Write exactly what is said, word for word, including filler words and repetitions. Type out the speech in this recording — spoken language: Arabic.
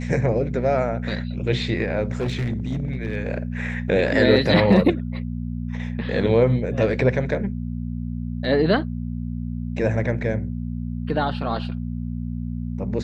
قلت بقى نخش هنخش في الدين. آه، آه، حلو ماشي. التنوع ده. المهم، طب كده كام كام؟ ايه ده؟ كده احنا كام كام؟ كده عشرة عشرة. طب بص.